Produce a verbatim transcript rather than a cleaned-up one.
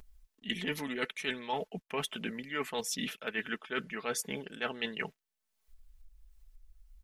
Il évolue actuellement au poste de milieu offensif avec le club du Racing Lermeño.